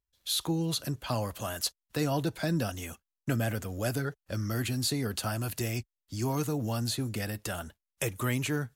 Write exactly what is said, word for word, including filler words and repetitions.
Schools and power plants, they all depend on you. No matter the weather, emergency, or time of day, you're the ones who get it done. At Grainger,